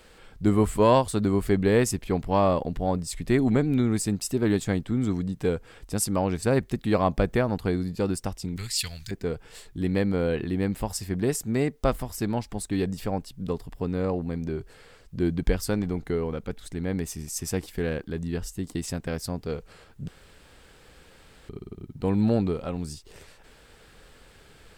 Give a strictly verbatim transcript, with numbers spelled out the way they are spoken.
de vos forces, de vos faiblesses, et puis on pourra, on pourra en discuter, ou même nous laisser une petite évaluation iTunes où vous dites euh, tiens c'est marrant j'ai fait ça, et peut-être qu'il y aura un pattern entre les auditeurs de Starting Box qui auront peut-être euh, les, mêmes, euh, les mêmes forces et faiblesses, mais pas forcément. Je pense qu'il y a différents types d'entrepreneurs ou même de, de, de personnes, et donc euh, on n'a pas tous les mêmes, et c'est, c'est ça qui fait la, la diversité qui est si intéressante euh, dans le monde. Allons-y.